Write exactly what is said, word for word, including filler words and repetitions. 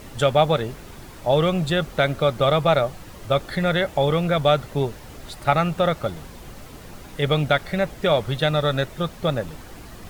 ଜବାବରେ ଔରଙ୍ଗଜେବ ତାଙ୍କ ଦରବାର ଦକ୍ଷିଣରେ ଔରଙ୍ଗାବାଦକୁ ସ୍ଥାନାନ୍ତର କଲେ ଏବଂ ଦାକ୍ଷିଣାତ୍ୟ ଅଭିଯାନର ନେତୃତ୍ୱ ନେଲେ।